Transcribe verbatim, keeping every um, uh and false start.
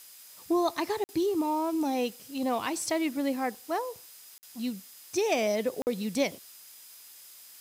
Well, I got a B, Mom. Like, you know, I studied really hard. Well, you did or you didn't.